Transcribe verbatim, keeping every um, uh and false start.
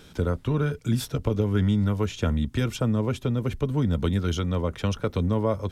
Literatury listopadowymi nowościami. Pierwsza nowość to nowość podwójna, bo nie dość, że nowa książka, to nowa